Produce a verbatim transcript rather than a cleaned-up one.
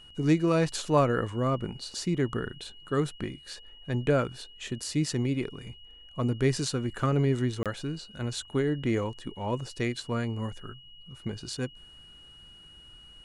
The legalized slaughter of robins, cedar birds, grosbeaks, and doves should cease immediately, on the basis of economy of resources and a square deal to all the states lying northward of Mississippi.